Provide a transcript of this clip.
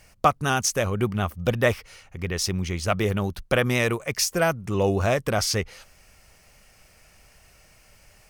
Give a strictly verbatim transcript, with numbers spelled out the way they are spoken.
patnáctého dubna v Brdech, kde si můžeš zaběhnout premiéru extra dlouhé trasy.